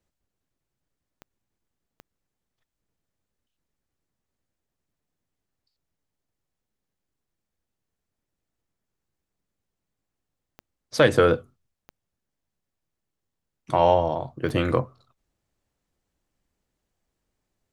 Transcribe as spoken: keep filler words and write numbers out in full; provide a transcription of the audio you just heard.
赛车的。哦，有听过。